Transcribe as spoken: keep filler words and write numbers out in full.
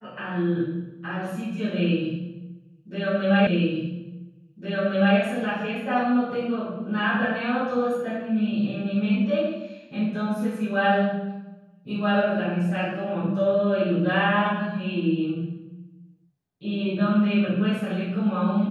al, al sitio de, de donde vaya, de, de donde vaya a ser la fiesta. Aún no tengo nada planeado, todo está en mi, en mi mente. Entonces igual, igual organizar como todo el lugar y, y donde me puede salir como a un